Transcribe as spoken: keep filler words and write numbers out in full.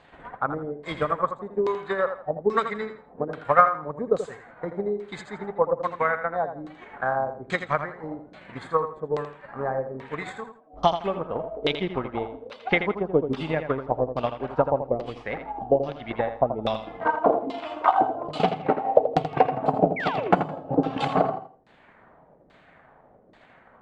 আমি এই জনগোষ্ঠীটো যে সম্পূৰ্ণখিনি মানে ধৰাৰ মজুদ আছে সেইখিনি কৃষ্টিখিনি প্ৰদৰ্শন কৰাৰ কাৰণে আজি বিশেষভাৱে এই বিশ্ব উৎসৱৰ আমি আয়োজন কৰিছোঁ। হাফলঙতো একেই পৰিৱেশ শেহতীয়াকৈ দুদিনীয়াকৈ চহৰখনত উদযাপন কৰা হৈছে বহাগী বিদায় সন্মিলন।